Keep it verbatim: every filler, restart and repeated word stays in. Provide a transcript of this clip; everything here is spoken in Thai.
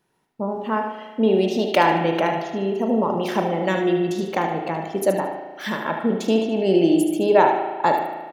ก็ถ้ามีวิธีการในการที่ถ้าคุณหมอมีคำแนะนำมีวิธีการในการที่จะแบบหาพื้นที่ที่ release ที่แบบอาจ